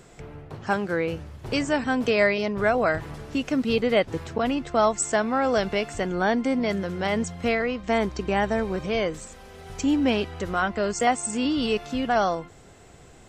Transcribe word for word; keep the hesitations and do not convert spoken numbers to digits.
Hungary is a Hungarian rower. He competed at the twenty twelve Summer Olympics in London in the men's pair event together with his teammate Domokos Szekúdel.